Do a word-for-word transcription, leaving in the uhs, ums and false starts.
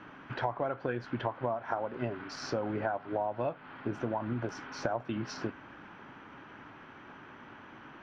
we talk about a place, we talk about how it ends. So we have lava is the one that's southeast.